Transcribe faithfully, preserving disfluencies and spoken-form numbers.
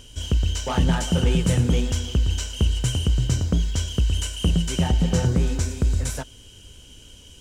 Why not believe in me? You got to believe.